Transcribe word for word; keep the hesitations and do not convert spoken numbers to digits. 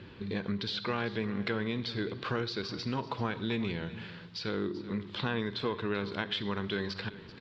Yeah, I'm describing going into a process that's not quite linear. So in planning the talk, I realized actually what I'm doing is kind of